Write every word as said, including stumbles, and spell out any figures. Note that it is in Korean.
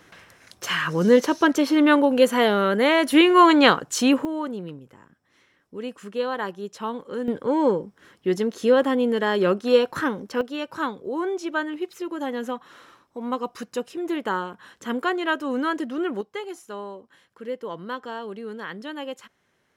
자, 오늘 첫 번째 실명 공개 사연의 주인공은요, 지호님입니다. 우리 구 개월 아기 정은우. 요즘 기어다니느라 여기에 쾅 저기에 쾅 온 집안을 휩쓸고 다녀서 엄마가 부쩍 힘들다. 잠깐이라도 은우한테 눈을 못 떼겠어. 그래도 엄마가 우리 은우 안전하게 자...